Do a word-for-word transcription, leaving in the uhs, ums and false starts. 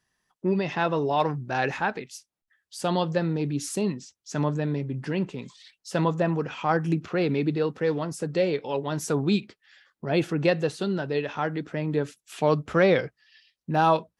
who may have a lot of bad habits. Some of them may be sins. Some of them may be drinking. Some of them would hardly pray. Maybe they'll pray once a day or once a week, right? Forget the sunnah. They're hardly praying their fard prayer. Now,